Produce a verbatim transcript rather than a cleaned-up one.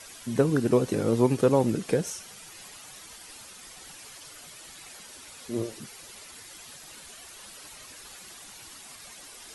الدوري دلوقتي اظن طلعوا من الكاس.